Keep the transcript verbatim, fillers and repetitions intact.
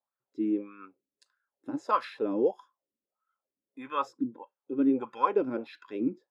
dem Wasserschlauch übers Gebä über den Gebäuderand springt